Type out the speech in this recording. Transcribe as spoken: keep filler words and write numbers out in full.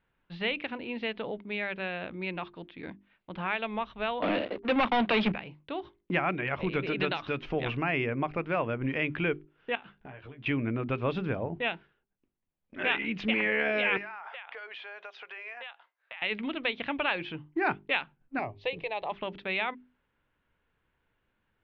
zeker gaan inzetten op meer, de, meer nachtcultuur. Want Haarlem mag wel, uh, er mag wel een tandje bij, toch? Ja, nou ja, goed, dat, dat, dat, volgens ja. mij uh, mag dat wel. We hebben nu één club, ja. eigenlijk June, en dat, dat was het wel. Ja. Uh, ja. Iets ja. meer uh, ja. Ja, keuze, dat soort dingen. Ja. Ja, het moet een beetje gaan bruisen. Ja, ja. Nou. Zeker na de afgelopen twee jaar.